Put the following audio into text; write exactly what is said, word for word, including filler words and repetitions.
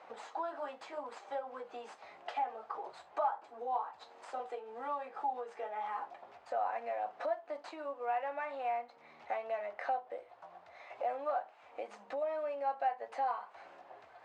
The squiggly tube is filled with these chemicals, but watch, something really cool is gonna happen. So I'm gonna put the tube right on my hand, and I'm gonna cup it. And look, it's boiling up at the top.